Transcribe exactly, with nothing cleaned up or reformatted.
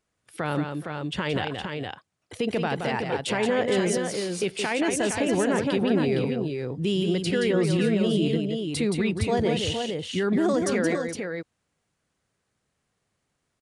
from, from, from China. China. China. Think, Think about, about that. that. China, China is, is, if China, China says, hey, we're not giving you, you the, the materials, materials you need, you need to, to replenish, replenish your military. military.